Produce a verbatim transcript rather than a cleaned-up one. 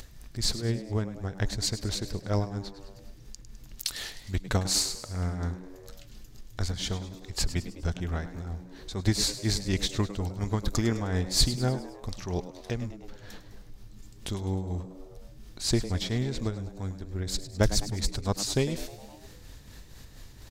this way when my eccentricity of element, because uh, as I've shown, it's a bit buggy right now. So this is the extrude tool. I'm going to clear my C now, Control M to save my changes, but I'm going to press backspace to not save.